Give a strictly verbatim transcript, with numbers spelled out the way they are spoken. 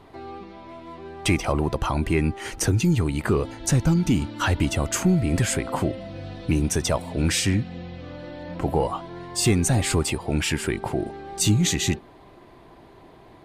这条路的旁边曾经有一个在当地还比较出名的水库，名字叫红狮。不过现在说起红狮水库，即使是